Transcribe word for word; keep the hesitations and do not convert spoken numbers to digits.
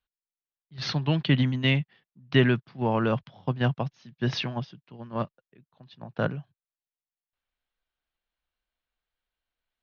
Ils sont donc éliminés dès le pour leur première participation à ce tournoi continental.